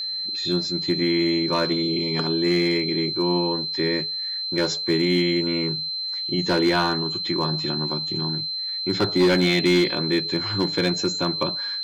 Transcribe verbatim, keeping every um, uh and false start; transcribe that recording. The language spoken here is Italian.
si sono sentiti i vari Allegri, Conte, Gasperini, Italiano, tutti quanti l'hanno fatti i nomi. Infatti Ranieri ha detto in una conferenza stampa